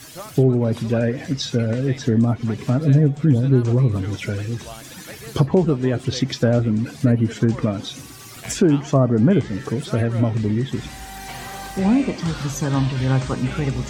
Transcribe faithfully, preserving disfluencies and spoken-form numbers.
all the way today. It's uh, it's a remarkable plant, and there, you know, there's a lot of them in Australia. There's purportedly up to six thousand native food plants. Food, fibre and medicine, of course, they have multiple uses. Why did it take us so long to realise what incredible